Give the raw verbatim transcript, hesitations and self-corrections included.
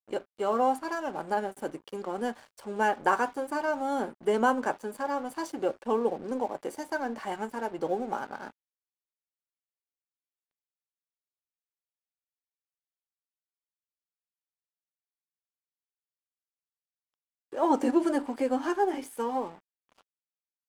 여 여러 사람을 만나면서 느낀 거는 정말 나 같은 사람은 내 맘 같은 사람은 사실 몇 별로 없는 것 같아. 세상은 다양한 사람이 너무 많아. 어 대부분의 고객은 화가 나 있어.